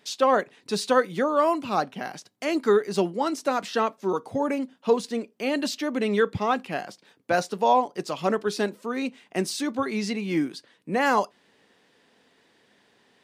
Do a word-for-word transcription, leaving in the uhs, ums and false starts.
Start to start your own podcast. Anchor is a one-stop shop for recording, hosting, and distributing your podcast. Best of all, it's one hundred percent free and super easy to use. Now,